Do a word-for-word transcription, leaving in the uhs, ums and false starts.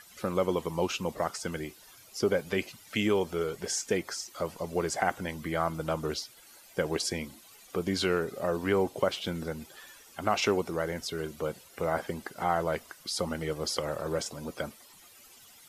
different level of emotional proximity so that they feel the, the stakes of, of what is happening beyond the numbers that we're seeing. But these are, are real questions, and I'm not sure what the right answer is, but, but I think I, like so many of us, are, are wrestling with them.